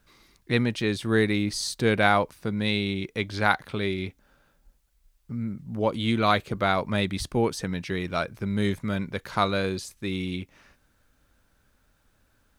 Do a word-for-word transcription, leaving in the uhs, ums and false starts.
images really stood out for me exactly what you like about maybe sports imagery, like the movement, the colors, the